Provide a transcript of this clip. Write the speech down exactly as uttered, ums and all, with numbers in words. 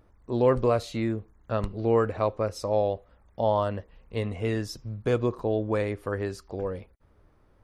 Lord bless you. Um, Lord help us all on in His biblical way for His glory.